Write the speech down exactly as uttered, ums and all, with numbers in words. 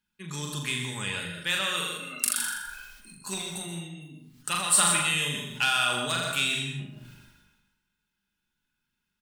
yung go-to game ko ngayon. Pero kung kung kakausapin niyo yung uh, what game